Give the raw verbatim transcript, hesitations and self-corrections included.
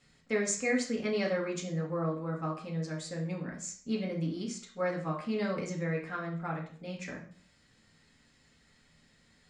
There is scarcely any other region in the world where volcanoes are so numerous, even in the East, where the volcano is a very common product of nature.